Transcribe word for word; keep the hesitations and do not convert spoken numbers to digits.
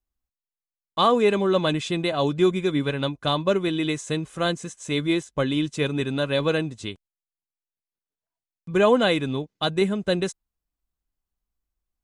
ആ ഉയരമുള്ള മനുഷ്യന്റെ ഔദ്യോഗിക വിവരണം കാംബർവെല്ലിലെ സെന്റ് ഫ്രാൻസിസ് സേവിയേഴ്സ് പള്ളിയിൽ ചേർന്നിരുന്ന റെവറൻഡ് ജെ ബ്രൗൺ ആയിരുന്നു. അദ്ദേഹം തന്റെ